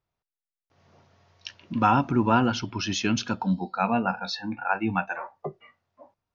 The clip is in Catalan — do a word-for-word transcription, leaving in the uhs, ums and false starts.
Va aprovar les oposicions que convocava la recent Ràdio Mataró.